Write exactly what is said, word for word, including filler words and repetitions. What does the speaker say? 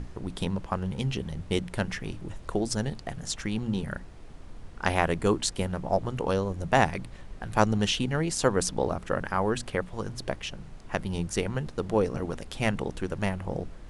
we came upon an engine in mid-country, with coals in it and a stream near. I had a goat skin of almond oil in the bag, and found the machinery serviceable after an hour's careful inspection, having examined the boiler with a candle through the manhole,